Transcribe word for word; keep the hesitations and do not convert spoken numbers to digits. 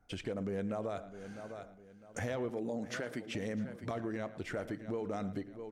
Just going to be another, however long traffic jam, buggering up the traffic. Well done, Vic.